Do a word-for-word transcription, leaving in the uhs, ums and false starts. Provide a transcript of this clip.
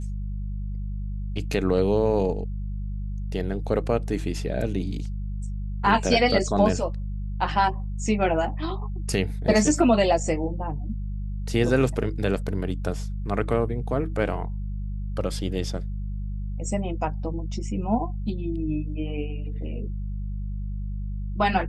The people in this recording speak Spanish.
y que luego tiene un cuerpo artificial y Ah, sí, era el interactúa con él. esposo. Ajá, sí, ¿verdad? ¡Oh! Sí, Pero ese ese. es como de la segunda, ¿no? Sí, es de los prim- de las primeritas. No recuerdo bien cuál, pero, pero sí de esa. Ese me impactó muchísimo y eh, bueno,